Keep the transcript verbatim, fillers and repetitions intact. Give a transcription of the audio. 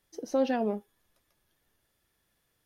Saint-Germain.